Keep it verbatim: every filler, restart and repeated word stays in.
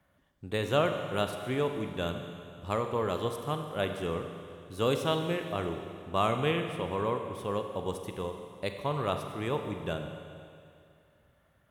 Desert ৰাষ্ট্ৰীয় উদ্যান ভাৰতৰ ৰাজস্থান ৰাজ্যৰ জয়সালমেৰ আৰু বাৰ্মেৰ চহৰৰ ওচৰত অৱস্থিত এখন ৰাষ্ট্ৰীয় উদ্যান।